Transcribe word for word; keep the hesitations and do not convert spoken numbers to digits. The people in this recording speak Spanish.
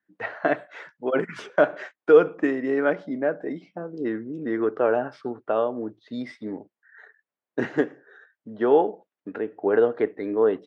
Por esa tontería, imagínate, hija de mil, digo, te habrás asustado muchísimo. Yo recuerdo que tengo de